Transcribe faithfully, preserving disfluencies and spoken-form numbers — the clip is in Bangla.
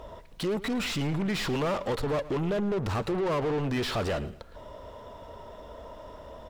কেউ কেউ শিংগুলি সোনা অথবা অন্যান্য ধাতব আবরণ দিয়ে সাজান।